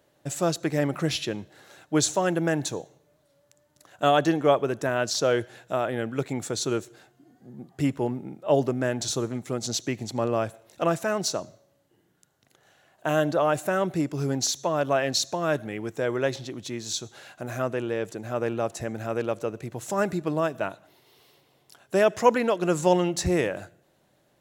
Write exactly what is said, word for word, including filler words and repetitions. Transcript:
I first became a Christian was find a mentor. Uh, I didn't grow up with a dad, so uh, you know, looking for sort of people, older men to sort of influence and speak into my life. And I found some. And I found people who inspired, like inspired me with their relationship with Jesus and how they lived and how they loved him and how they loved other people. Find people like that. They are probably not going to volunteer